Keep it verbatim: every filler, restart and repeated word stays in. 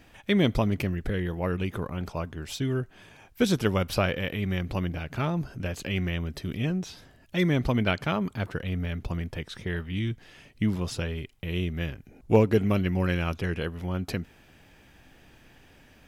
A-Man Plumbing can repair your water leak or unclog your sewer. Visit their website at a man plumbing dot com. That's A-Man with two N's. a man plumbing dot com. After A-Man Plumbing takes care of you, you will say Amen. Well, good Monday morning out there to everyone. Tim.